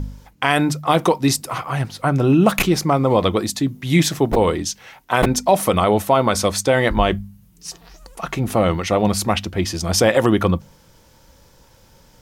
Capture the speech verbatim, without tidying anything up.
And I've got these, I am I'm the luckiest man in the world. I've got these two beautiful boys. And often I will find myself staring at my fucking phone, which I want to smash to pieces. And I say it every week on the